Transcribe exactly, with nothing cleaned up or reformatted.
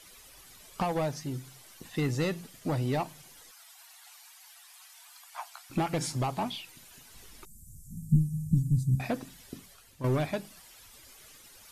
قواسي في زد وهي ناقص سبعطاش واحد وواحد